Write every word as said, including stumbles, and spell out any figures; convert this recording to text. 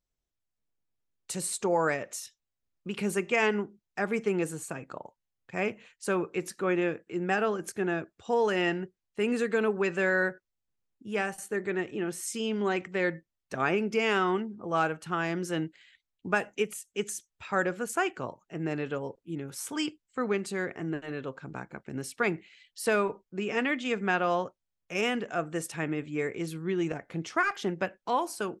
to store it, because again, everything is a cycle. Okay. So it's going to, in metal, it's going to pull in, things are going to wither. Yes, they're going to, you know, seem like they're dying down a lot of times. And, but it's, it's part of the cycle. And then it'll, you know, sleep for winter, and then it'll come back up in the spring. So the energy of metal and of this time of year is really that contraction, but also